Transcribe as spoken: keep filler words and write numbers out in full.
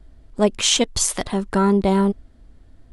like ships that have gone down.